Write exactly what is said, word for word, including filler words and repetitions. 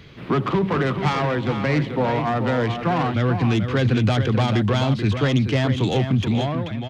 recuperative powers of baseball are very strong. American League President Doctor Bobby Brown says training camps will open tomorrow.